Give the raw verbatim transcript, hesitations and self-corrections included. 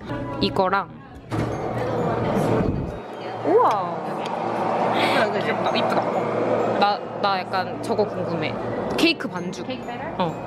이거랑 우와 이쁘다. 나, 나 약간 저거 궁금해. 케이크 반죽. 어.